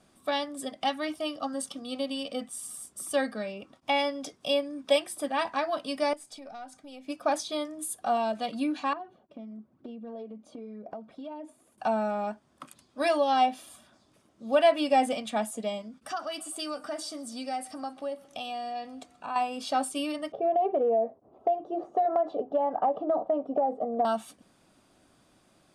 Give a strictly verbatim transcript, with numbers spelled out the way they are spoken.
friends and everything on this community. It's so great. And in thanks to that, I want you guys to ask me a few questions uh, that you have. Can be related to L P S, uh, real life, whatever you guys are interested in. Can't wait to see what questions you guys come up with, and I shall see you in the Q and A video. Thank you so much again. I cannot thank you guys enough.